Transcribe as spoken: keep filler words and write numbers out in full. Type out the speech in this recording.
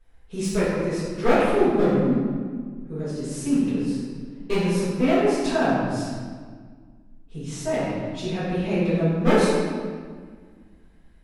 He spoke of this dreadful woman who has deceived us in the severest terms. He said she had behaved in a most